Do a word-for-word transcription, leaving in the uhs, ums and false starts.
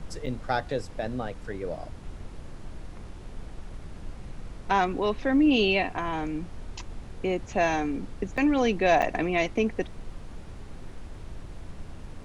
in practice been like for you all? Um, well, for me, um, it, um, it's been really good. I mean, I think that